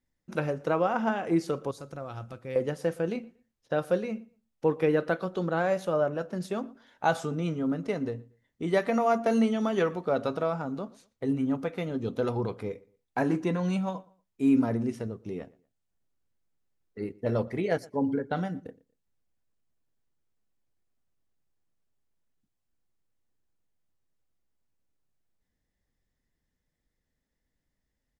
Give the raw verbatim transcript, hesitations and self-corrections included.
Mientras él trabaja y su esposa trabaja, para que ella sea feliz, sea feliz, porque ella está acostumbrada a eso, a darle atención a su niño, ¿me entiendes? Y ya que no va a estar el niño mayor porque va a estar trabajando, el niño pequeño, yo te lo juro que Ali tiene un hijo y Marily se lo cría. Sí, te lo crías completamente.